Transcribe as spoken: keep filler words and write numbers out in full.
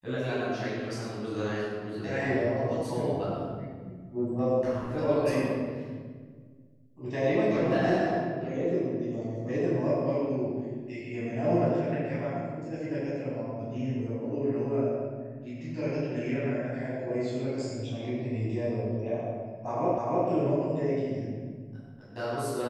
يقول لك لا ده مش هيجي مثلا الجزء ده، هياخد الجزء ده، ايوه اه وتصور بقى. بالظبط. انت حرفيا تقعد تصور. وتقريبا كان وانت برضو قاعد. في بقية ال... يعني في بقية المواد برضو، يعني من أول ما دخلنا الجامعة بيكون كده في دكاترة معقدين ويقعدوا اللي هو يديك درجات قليلة مع إنك حل كويس، يقول لك أصل مش عاجبني الإجابة بتاع. تعرض تعرضت للموقف ده أكيد يعني. ده بص بقى،